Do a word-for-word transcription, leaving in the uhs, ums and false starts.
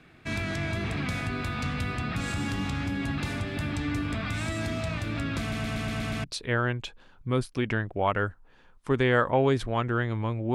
Errant, mostly drink water, for they are always wandering among